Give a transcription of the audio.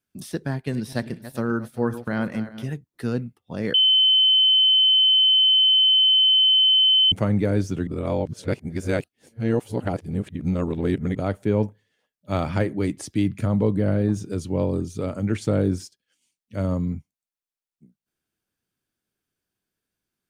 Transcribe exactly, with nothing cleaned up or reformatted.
sit back in the second, third, fourth round and get a good player. Find guys that are that all second Gazette in the related backfield, uh, height, weight, speed combo guys, as well as uh, undersized. Um,